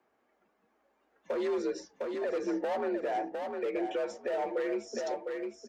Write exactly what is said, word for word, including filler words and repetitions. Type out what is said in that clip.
For users, for users involved in that, they can trust their operating system.